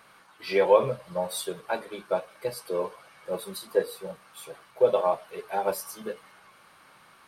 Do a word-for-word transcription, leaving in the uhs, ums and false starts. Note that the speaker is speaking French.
Jérôme mentionne Agrippa Castor dans une citation sur Quadrat et Aristide.